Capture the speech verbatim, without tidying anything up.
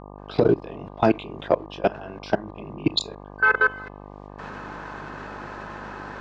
clothing, hiking culture, and tramping music.